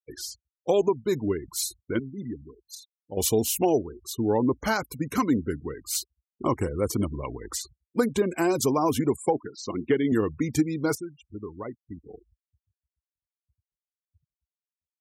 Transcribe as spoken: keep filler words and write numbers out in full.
All the bigwigs, then mediumwigs. Also small wigs who are on the path to becoming bigwigs. Okay, that's enough about wigs. LinkedIn Ads allows you to focus on getting your B two B message to the right people.